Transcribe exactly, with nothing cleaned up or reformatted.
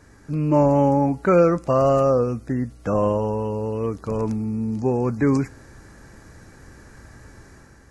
Moker palpita cum vodus